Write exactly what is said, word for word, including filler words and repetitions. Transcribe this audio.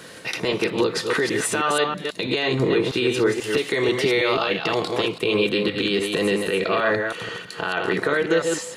I think it looks pretty solid. Again, wish these were thicker material. I don't think they needed to be as thin as they are. Uh, regardless,